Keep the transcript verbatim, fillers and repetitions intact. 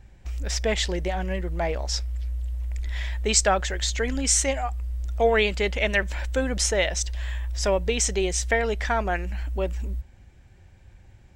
especially the unneutered males. These dogs are extremely scent-oriented and they're food-obsessed, so obesity is fairly common with